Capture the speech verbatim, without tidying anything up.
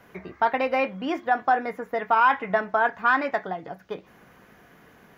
पकड़े गए बीस डंपर में से सिर्फ आठ डंपर थाने तक लाए जा सके।